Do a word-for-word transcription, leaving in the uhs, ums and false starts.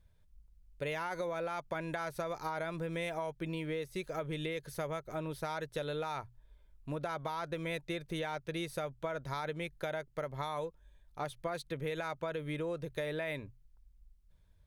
प्रयागवला पण्डासभ आरम्भमे औपनिवेशिक अभिलेखसभक अनुसार चललाह, मुदा बादमे तीर्थयात्रीसभपर धार्मिक करक प्रभाव स्पष्ट भेला पर विरोध कयलनि।